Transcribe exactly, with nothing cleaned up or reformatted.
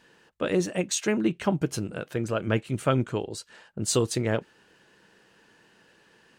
but is extremely competent at things like making phone calls and sorting out